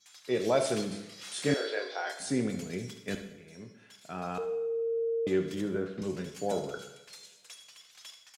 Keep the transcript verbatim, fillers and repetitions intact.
it lessened Skinner's impact, seemingly, in the game. Uh, you view this moving forward?